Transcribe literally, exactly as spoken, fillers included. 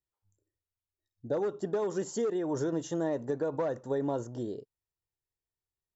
Да вот тебя уже серия уже начинает гагабать твои мозги.